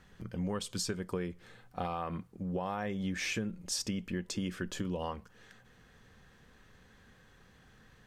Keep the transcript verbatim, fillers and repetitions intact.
And more specifically, um, why you shouldn't steep your tea for too long.